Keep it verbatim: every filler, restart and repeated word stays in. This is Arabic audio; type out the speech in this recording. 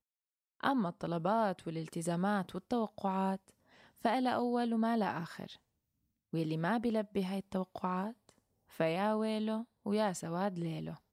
أما الطلبات والالتزامات والتوقعات فإلى أول وما لا آخر، واللي ما بيلبي هاي التوقعات فيا ويله ويا سواد ليله.